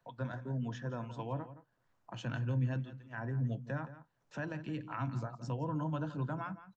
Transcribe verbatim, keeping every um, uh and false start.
قدام اهلهم وشهاده مزوره عشان اهلهم يهدوا الدنيا عليهم وبتاع. فقال لك ايه، عم ز- زوروا ان هم دخلوا جامعه